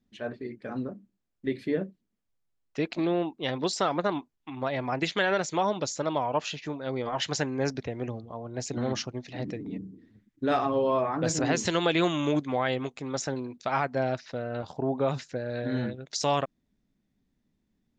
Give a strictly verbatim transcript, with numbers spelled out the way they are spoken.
مش عارف ايه الكلام ده، ليك فيها؟ تكنو يعني بص، انا عامه ما, يعني ما عنديش مانع ان انا اسمعهم، بس انا ما اعرفش فيهم قوي، ما اعرفش مثلا الناس بتعملهم او الناس اللي هم مم. مشهورين في الحته دي يعني. لا هو عندك بس بحس ال... ان هم ليهم مود معين، ممكن مثلا في قعده، في خروجه، في مم. في سهره.